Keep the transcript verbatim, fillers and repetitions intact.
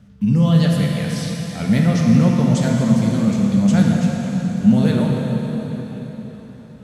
No haya ferias, al menos no como se han conocido en los últimos años. Un modelo